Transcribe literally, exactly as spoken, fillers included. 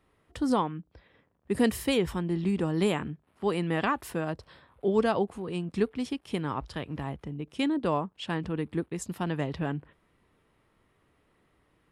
zusammen. Wir können viel von den Lüdern lernen, wo ihn mehr Rad führt oder auch wo ihn glückliche Kinder abtrecken deit, denn die Kinder da scheinen to die glücklichsten von der Welt hören.